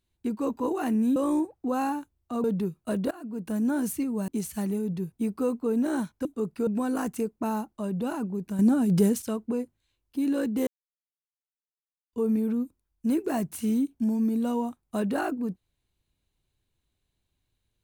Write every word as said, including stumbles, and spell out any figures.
Ìkookò wà ní tó ń wá odò, ọ̀dọ́-àgùntàn náà sì wà ìsàlẹ̀ odò. Ìkookò náà tó òkè ọgbọ́n láti pa ọ̀dọ́-àgùntàn náà jẹ sọ pé, "Kí ló dé omi rú nígbà tí mumi lọ́wọ́?" Ọ̀dọ́-àgùntàn